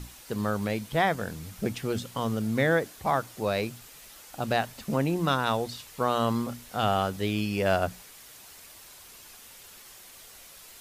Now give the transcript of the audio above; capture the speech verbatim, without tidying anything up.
the Mermaid Tavern, which was on the Merritt Parkway, about twenty miles from uh, the uh,